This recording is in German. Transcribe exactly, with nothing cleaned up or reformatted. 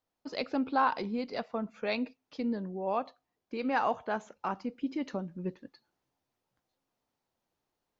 Das Exemplar erhielt er von Frank Kingdon Ward, dem er auch das Artepitheton widmet.